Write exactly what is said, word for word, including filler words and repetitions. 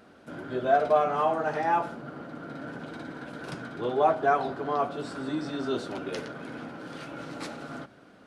Give that about an hour and a half. A little luck, that will come off just as easy as this one did.